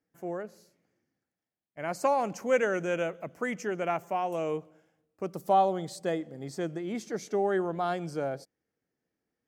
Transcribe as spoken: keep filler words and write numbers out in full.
for us. And I saw on Twitter that a, a preacher that I follow put the following statement. He said, "The Easter story reminds us